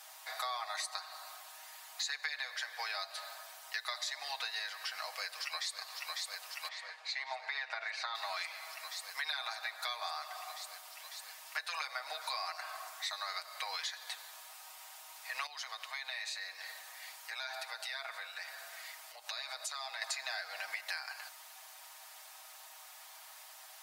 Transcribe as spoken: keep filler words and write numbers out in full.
Kaanasta, Sebedeuksen pojat ja kaksi muuta Jeesuksen opetuslasta. Simon Pietari sanoi, minä lähden kalaan. Me tulemme mukaan, sanoivat toiset. He nousivat veneeseen ja lähtivät järvelle, mutta eivät saaneet sinä yönä mitään.